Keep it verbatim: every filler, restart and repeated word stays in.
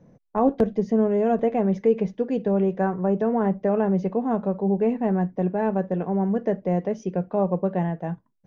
Autorite sõnul ei ole tegemist kõigest tugitooliga, vaid omaette olemise kohaga, kuhu kehvematel päevadel oma mõtete ja tassi kakaoga põgeneda.